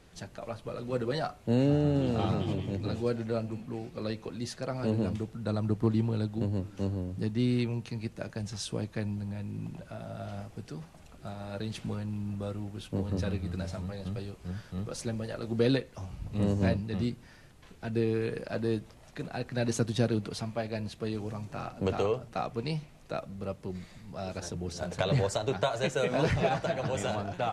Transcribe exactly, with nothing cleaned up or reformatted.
cakap lah sebab lagu ada banyak. Hmm. Ha, lagu ada dalam dua puluh, kalau ikut list sekarang ada dalam dua puluh, dalam dua puluh lima lagu. Hmm. Jadi mungkin kita akan sesuaikan dengan uh, apa tu? Uh, arrangement baru semua, hmm. cara kita nak sampaikan supaya hmm. sebab selain banyak lagu ballad oh, hmm. kan. Jadi ada ada kena, kena ada satu cara untuk sampaikan supaya orang tak Betul. tak tak apa ni tak berapa uh, rasa bosan. Kalau bosan tu tak saya rasa tak akan bosan. Tak.